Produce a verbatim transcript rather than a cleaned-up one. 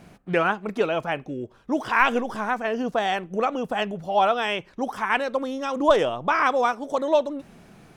เดี๋ยวนะมันเกี่ยวอะไรกับแฟนกูลูกค้าคือลูกค้าแฟนคือแฟนกูรับมือแฟนกูพอแล้วไงลูกค้าเนี่ยต้องมีเงาด้วยเหรอบ้าปะวะทุกคนทั้งโลกต้อง